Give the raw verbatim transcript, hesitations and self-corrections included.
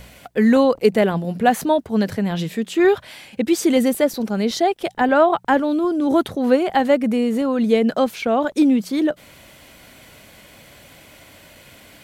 L'eau est-elle un bon placement pour notre énergie future ? Et puis si les essais sont un échec, alors allons-nous nous retrouver avec des éoliennes offshore inutiles ?